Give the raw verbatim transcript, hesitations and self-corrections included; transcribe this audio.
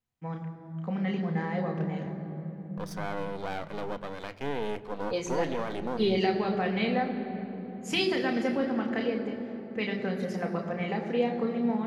Limón, como una limonada de agua panela. O sea, la, la guapanela que Es conozco la, lleva y limón. el agua panela, sí, se- también se puede tomar caliente, pero entonces el agua panela fría con limón